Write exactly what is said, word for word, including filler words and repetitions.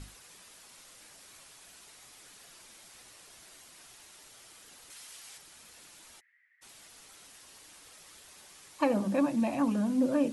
Thay đổi một cách mạnh mẽ hoặc lớn hơn nữa thì